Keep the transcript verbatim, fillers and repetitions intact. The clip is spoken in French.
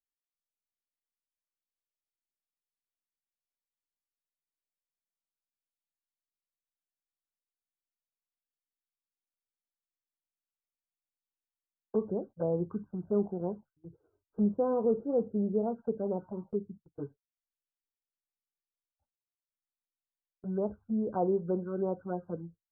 Ok, bah écoute, tu me fais au courant. Tu, tu me fais un retour et tu me diras ce que tu en as pensé si tu peux. Merci, allez, bonne journée à toi, salut.